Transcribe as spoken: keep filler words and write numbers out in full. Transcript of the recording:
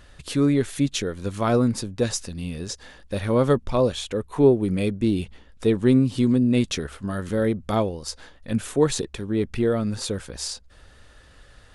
The peculiar feature of the violence of destiny is that however polished or cool we may be, they wring human nature from our very bowels and force it to reappear on the surface.